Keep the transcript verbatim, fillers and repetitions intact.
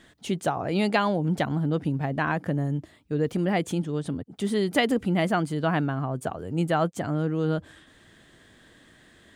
去找了，因为刚刚我们讲了很多品牌，大家可能有的听不太清楚或什么，就是在这个平台上其实都还蛮好找的，你只要讲说如果说